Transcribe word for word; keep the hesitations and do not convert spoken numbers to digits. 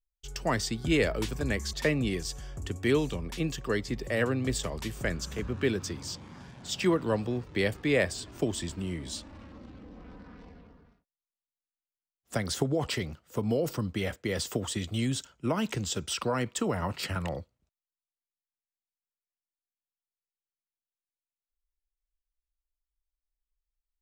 twice a year over the next ten years to build on integrated air and missile defence capabilities. Stuart Rumble, B F B S, Forces News. Thanks for watching. For more from B F B S Forces News, like and subscribe to our channel.